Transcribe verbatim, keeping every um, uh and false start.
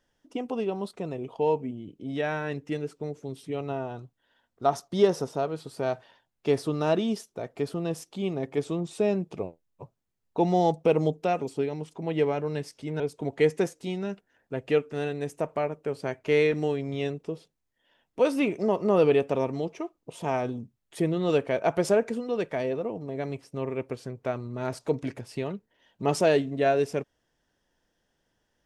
Tiempo, digamos que en el hobby y ya entiendes cómo funcionan las piezas, ¿sabes? O sea, que es una arista, que es una esquina, que es un centro, cómo permutarlos, o digamos, cómo llevar una esquina, es como que esta esquina la quiero tener en esta parte, o sea, qué movimientos. Pues sí, no, no debería tardar mucho. O sea, el- siendo uno de a pesar de que es un dodecaedro, Megamix no representa más complicación, más allá de ser